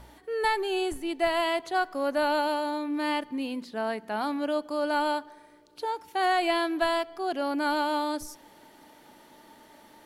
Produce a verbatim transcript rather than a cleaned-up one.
Ne nézz ide, csak oda, mert nincs rajtam rokola, csak fejembe koronasz.